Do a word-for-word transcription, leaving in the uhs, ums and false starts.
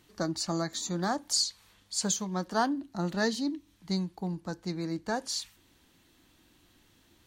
Tan seleccionats se sotmetran al règim d'incompatibilitats